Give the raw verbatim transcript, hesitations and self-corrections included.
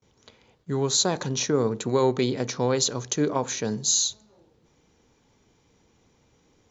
Your second choice will be a choice of two options.